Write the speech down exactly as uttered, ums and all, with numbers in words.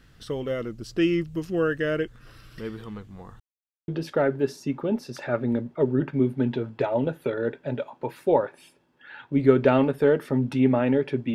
sold out it to Steve before I got it. Maybe he'll make more. Describe this sequence as having a, a root movement of down a third and up a fourth. We go down a third from D minor to B